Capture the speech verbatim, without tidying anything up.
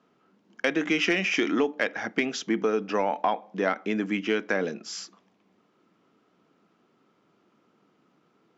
Education should look at helping people draw out their individual talents.